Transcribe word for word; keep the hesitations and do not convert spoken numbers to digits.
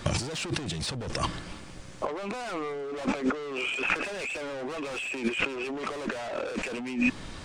Zeszły tydzień, sobota. Oglądałem, dlatego specjalnie chciałem oglądać, że mój kolega termin